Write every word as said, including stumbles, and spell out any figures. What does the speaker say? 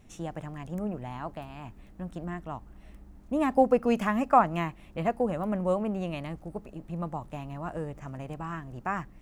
เชียร์ไปทำงานที่นู่นอยู่แล้วแกไม่ต้องคิดมากหรอกนี่ไงกูไปคุยทางให้ก่อนไงเดี๋ยวถ้ากูเห็นว่ามันเวิร์กมันดียังไงนะกูก็พิมพ์มาบอกแกไงว่าเออทำอะไรได้บ้างดีป่ะ